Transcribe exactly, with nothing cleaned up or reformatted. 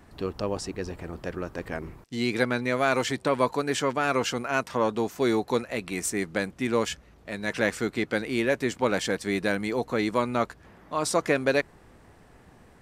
től tavaszig ezeken a területeken. Jégre menni a városi tavakon és a városon áthaladó folyókon egész évben tilos. Ennek legfőképpen élet- és balesetvédelmi okai vannak. A szakemberek